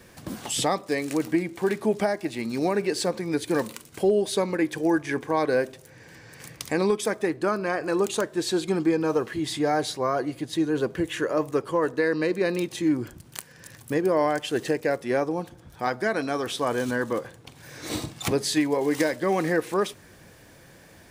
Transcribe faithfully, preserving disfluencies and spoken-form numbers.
something would be pretty cool packaging. You want to get something that's going to pull somebody towards your product. And it looks like they've done that, and it looks like this is going to be another P C I slot. You can see there's a picture of the card there. Maybe I need to, maybe I'll actually take out the other one. I've got another slot in there, but let's see what we got going here first.